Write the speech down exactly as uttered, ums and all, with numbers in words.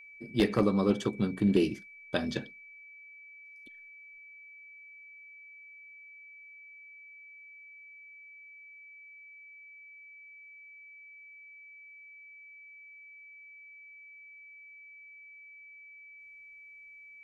yakalamaları çok mümkün değil bence.